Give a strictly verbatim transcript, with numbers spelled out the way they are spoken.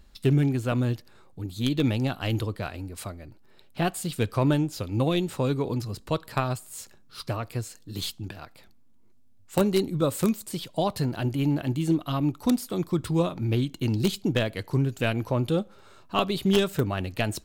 Stimmen gesammelt und jede Menge Eindrücke eingefangen. Herzlich willkommen zur neuen Folge unseres Podcasts Starkes Lichtenberg. Von den über fünfzig Orten, an denen an diesem Abend Kunst und Kultur Made in Lichtenberg erkundet werden konnte, habe ich mir für meine ganz